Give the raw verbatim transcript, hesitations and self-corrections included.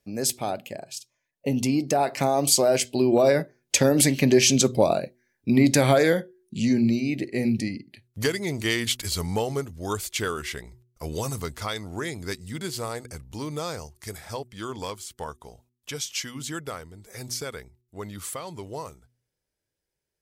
on this podcast. Indeed.com slash Blue Wire. Terms and conditions apply. Need to hire? You need Indeed. Getting engaged is a moment worth cherishing. A one-of-a-kind ring that you design at Blue Nile can help your love sparkle. Just choose your diamond and setting. When you've found the one,